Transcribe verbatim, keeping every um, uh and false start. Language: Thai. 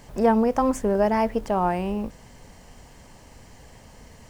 ยังไม่ต้องซื้อก็ได้พี่จอย